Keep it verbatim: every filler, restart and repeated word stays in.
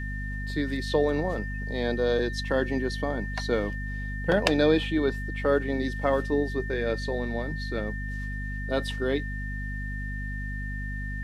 to the Soul-in-One, and uh, it's charging just fine. So apparently no issue with the charging these power tools with a uh, Soul-in-One, so that's great.